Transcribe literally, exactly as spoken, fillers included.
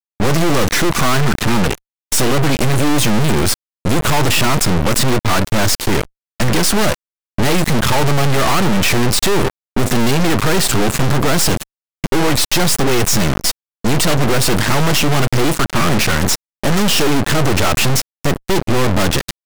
Whether you love true crime or comedy, celebrity interviews or news, you call the shots on what's in your podcast queue. And guess what? Now you can call them on your auto insurance too, with the Name Your Price tool from Progressive. It works just the way it sounds. You tell Progressive how much you want to pay for car insurance, and they'll show you coverage options that fit your budget.